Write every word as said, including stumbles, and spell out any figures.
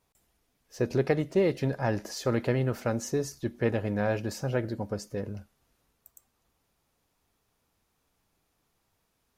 Cette localité est une halte sur le Camino Francés du pèlerinage de Saint-Jacques-de-Compostelle.